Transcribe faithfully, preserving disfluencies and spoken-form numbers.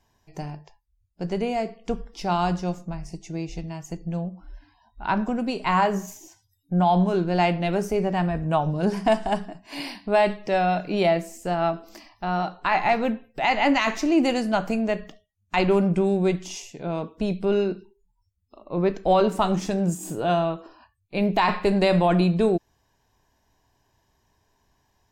that. But the day I took charge of my situation, I said, no, I'm going to be as normal. Well, I'd never say that I'm abnormal. But uh, yes, uh, uh, I, I would, and, and actually there is nothing that I don't do which uh, people with all functions uh, intact in their body do.